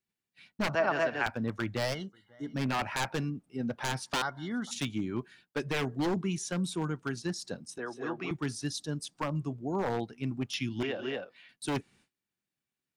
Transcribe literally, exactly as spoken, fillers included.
Now, that now, doesn't that happen every day. It may not happen in the past five years to you, but there will be some sort of resistance. There will be resistance from the world in which you live. So if